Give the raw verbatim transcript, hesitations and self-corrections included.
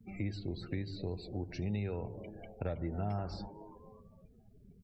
Isus Hristos učinio radi nas